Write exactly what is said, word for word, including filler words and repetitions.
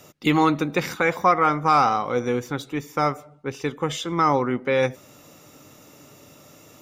Dim ond yn dechrau chwarae'n dda oedd ei wythnos diwethaf, felly'r cwestiwn mawr yw beth